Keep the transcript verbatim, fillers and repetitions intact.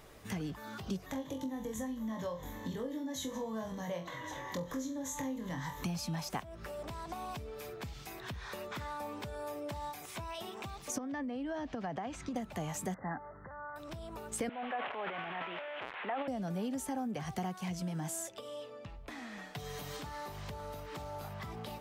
たり立体的なデザインなどいろいろな手法が生まれ、独自のスタイルが発展しました。そんなネイルアートが大好きだった安田さん、専門学校で学び名古屋のネイルサロンで働き始めます。